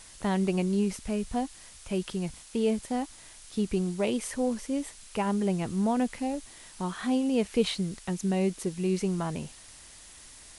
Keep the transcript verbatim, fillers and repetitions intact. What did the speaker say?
founding a newspaper, taking a theatre, keeping racehorses, gambling at Monaco, are highly efficient as modes of losing money.